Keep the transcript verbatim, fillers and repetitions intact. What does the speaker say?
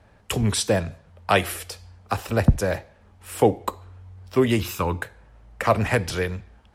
Twngsten, Aifft, Athletau, Ffowc, Ddwyieithog, Carnhedryn,